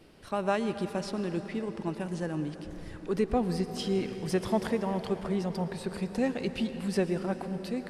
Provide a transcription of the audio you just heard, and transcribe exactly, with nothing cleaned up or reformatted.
Travaille et qui façonne le cuivre pour en faire des alambics. Au départ, vous étiez, vous êtes rentré dans l'entreprise en tant que secrétaire et puis vous avez raconté